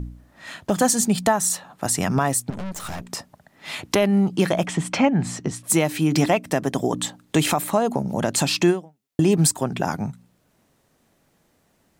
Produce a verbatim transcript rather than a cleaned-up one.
Doch das ist nicht das, was sie am meisten umtreibt. Denn ihre Existenz ist sehr viel direkter bedroht, durch Verfolgung oder Zerstörung der Lebensgrundlagen.